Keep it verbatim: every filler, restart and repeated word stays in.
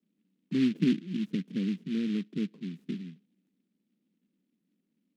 Maybe it's a traditional local cuisine.